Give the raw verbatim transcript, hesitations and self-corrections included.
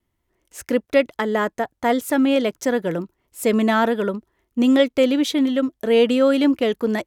scripted അല്ലാത്ത തത്സമയ ലെക്ചറുകളും സെമിനാറുകളും നിങ്ങൾ ടെലിവിഷനിലും റേഡിയോയിലും കേൾക്കുന്ന